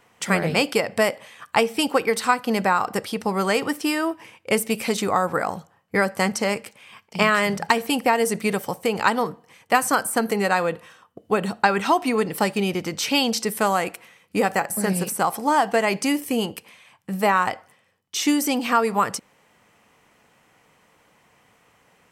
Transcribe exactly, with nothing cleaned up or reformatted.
trying right. to make it. But I think what you're talking about, that people relate with you, is because you are real. You're authentic. Thank and you. I think that is a beautiful thing. I don't, that's not something that I would, would, I would hope you wouldn't feel like you needed to change to feel like you have that sense right. of self-love. But I do think that choosing how we want to